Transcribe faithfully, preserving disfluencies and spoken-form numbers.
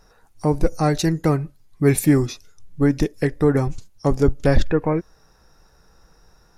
of the archenton will fuse with the ectoderm of the blastocoel.